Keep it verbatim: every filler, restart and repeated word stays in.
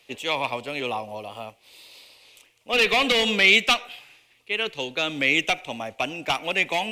主學校校長要鬧我啦嚇！我哋講到美德，基督徒嘅美德同埋品格，我哋講